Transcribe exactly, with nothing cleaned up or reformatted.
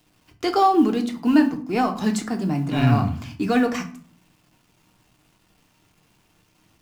뜨거운 물을 조금만 붓고요. 걸쭉하게 만들어요. 음. 이걸로 각